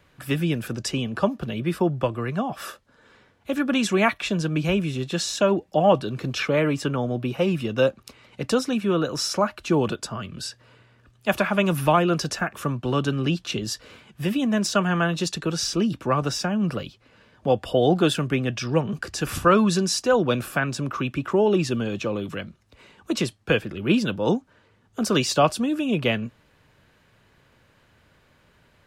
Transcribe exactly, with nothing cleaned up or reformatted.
Vivian for the tea and company before buggering off. Everybody's reactions and behaviours are just so odd and contrary to normal behaviour that it does leave you a little slack-jawed at times. After having a violent attack from blood and leeches, Vivian then somehow manages to go to sleep rather soundly, while Paul goes from being a drunk to frozen still when phantom creepy crawlies emerge all over him, which is perfectly reasonable, until he starts moving again.